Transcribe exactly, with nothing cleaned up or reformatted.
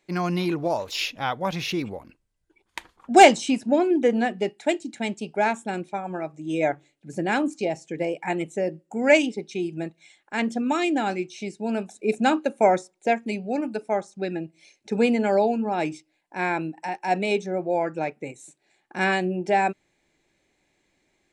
in O'Neill Walsh. Uh, what has she won? Well, she's won the the twenty twenty Grassland Farmer of the Year. It was announced yesterday, and it's a great achievement. And to my knowledge, she's one of, if not the first, certainly one of the first women to win in her own right um, a, a major award like this. And um,